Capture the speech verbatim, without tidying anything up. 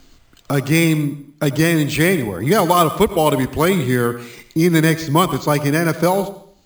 a game again in January. You got a lot of football to be played here in the next month. It's like an N F L